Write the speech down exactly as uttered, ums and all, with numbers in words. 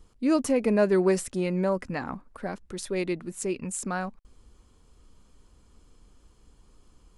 You'll take another whiskey and milk now, Kraft persuaded with Satan's smile.